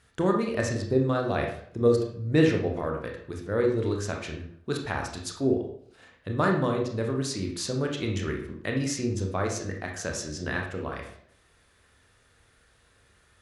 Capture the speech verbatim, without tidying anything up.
Dormy as has been my life, the most miserable part of it, with very little exception, was passed at school, and my mind never received so much injury from any scenes of vice and excesses in after life.